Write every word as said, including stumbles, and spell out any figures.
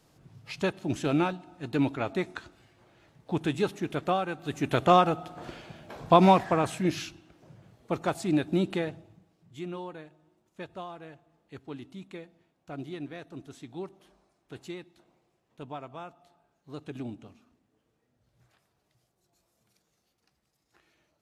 shtet funksional e demokratik, ku të gjithë qytetarët dhe qytetarët, pa marrë parasysh përkatësinë etnike, gjinore, fetare e politike, ta ndjenë vetëm të sigurt, të qetë, të barabartë dhe të lumtur.